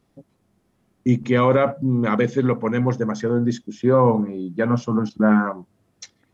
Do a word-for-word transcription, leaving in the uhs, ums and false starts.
y que ahora a veces lo ponemos demasiado en discusión y ya no solo es la,